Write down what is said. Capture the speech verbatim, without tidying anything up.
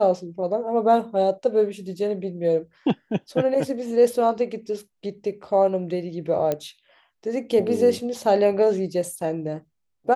olsun falan. Ama ben hayatta böyle bir şey diyeceğini bilmiyorum. Sonra neyse biz restoranta gittik, gittik karnım deli gibi aç. Dedik ki biz de Oo. şimdi salyangoz yiyeceğiz sende.